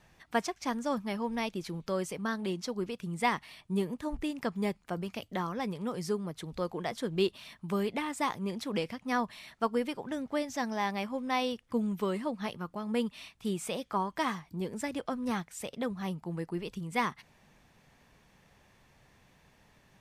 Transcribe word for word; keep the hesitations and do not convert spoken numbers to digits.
Và chắc chắn rồi, ngày hôm nay thì chúng tôi sẽ mang đến cho quý vị thính giả những thông tin cập nhật và bên cạnh đó là những nội dung mà chúng tôi cũng đã chuẩn bị với đa dạng những chủ đề khác nhau. Và quý vị cũng đừng quên rằng là ngày hôm nay cùng với Hồng Hạnh và Quang Minh thì sẽ có cả những giai điệu âm nhạc sẽ đồng hành cùng với quý vị thính giả.